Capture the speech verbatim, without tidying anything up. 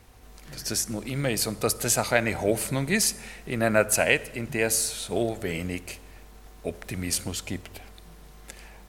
Dass das noch immer ist und dass das auch eine Hoffnung ist in einer Zeit, in der es so wenig Optimismus gibt.